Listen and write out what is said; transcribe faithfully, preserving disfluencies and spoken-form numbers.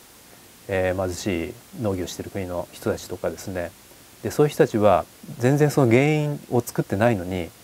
えー、貧しい農業してる国の人たちとかですね。でそういう人たちは全然その原因を作ってないのに